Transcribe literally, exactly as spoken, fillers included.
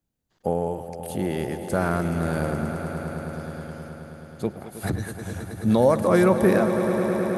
Okay, dann äh, super. Nordeuropäer?